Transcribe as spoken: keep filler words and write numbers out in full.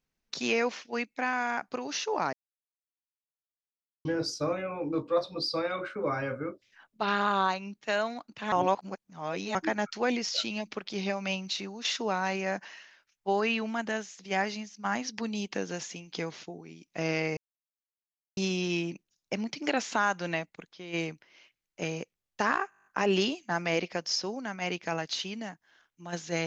que eu fui para o Ushuaia. Meu sonho, meu próximo sonho é o Ushuaia, viu? Bah, então, tá, coloca na tua listinha, porque realmente o Ushuaia foi uma das viagens mais bonitas, assim, que eu fui. É, e é muito engraçado, né, porque é, tá ali na América do Sul, na América Latina, mas é